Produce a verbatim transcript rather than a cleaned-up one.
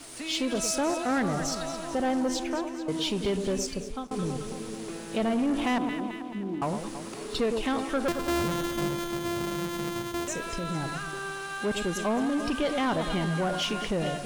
She was so earnest that I mistrusted she did this to pump me, yet I knew how to account for her it to him, which was only to get out of him what she could.